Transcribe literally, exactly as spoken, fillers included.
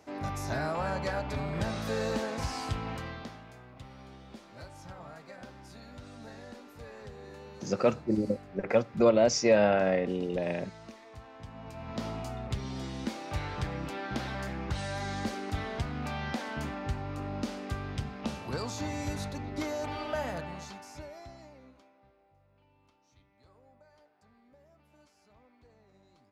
That's how I got to Memphis. That's how I got to Memphis. ذكرت ذكرت دول آسيا ال Well, she used to get mad and she'd say she'd go back to Memphis someday.